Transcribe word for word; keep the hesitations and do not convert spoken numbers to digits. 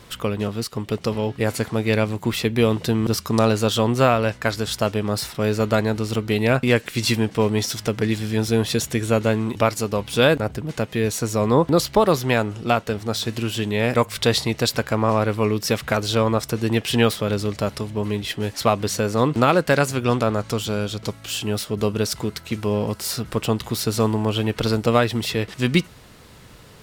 szkoleniowy skompletował Jacek Magiera wokół siebie, on tym doskonale zarządza, ale każdy w sztabie ma swoje zadania do zrobienia. Jak widzimy po miejscu w tabeli, wywiązują się z tych zadań bardzo dobrze na tym etapie sezonu. No sporo zmian latem w naszej drużynie. Rok wcześniej też taka mała rewolucja w kadrze, ona wtedy nie przyniosła rezultatów, bo mieliśmy słaby sezon. No ale teraz wygląda na to, że, że to przyniosło dobre skutki, bo od początku sezonu może nie prezentowaliśmy się wybitnie